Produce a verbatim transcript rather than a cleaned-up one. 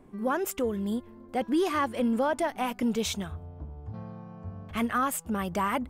once told me that we have inverter air conditioner and asked my dad